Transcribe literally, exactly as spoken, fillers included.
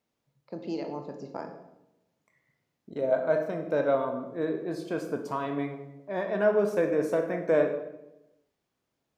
compete at one fifty-five? Yeah, I think that um, it, it's just the timing. And, and I will say this, I think that